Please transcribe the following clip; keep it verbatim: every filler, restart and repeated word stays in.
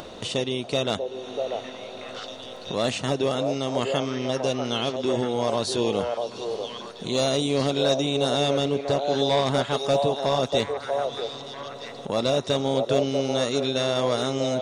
شريك له، وأشهد أن محمدًا عبده ورسوله. يا أيها الذين آمنوا اتقوا الله حق تقاته ولا تموتن إلا وأنتم